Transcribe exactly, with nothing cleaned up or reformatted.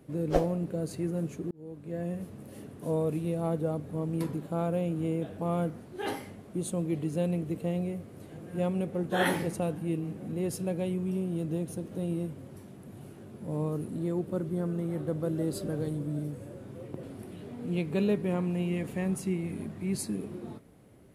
Loan का season शुरू हो गया है और ये आज आपको हम ये दिखा रहे हैं। ये पांच पीसों की डिज़ाइनिंग दिखाएंगे। ये हमने पलटावे के साथ ये लेस लगाई हुई है, ये देख सकते हैं ये, और ये ऊपर भी हमने ये डबल लेस लगाई हुई है। ये गले पे हमने ये फैंसी पीस